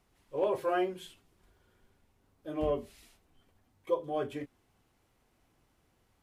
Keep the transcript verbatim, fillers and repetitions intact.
a lot of frames, and I've got my jig